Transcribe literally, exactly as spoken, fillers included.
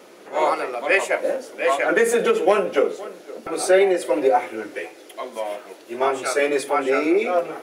And this is just one juz. Hussein is from the Ahlul Bayt. Imam Hussein is from the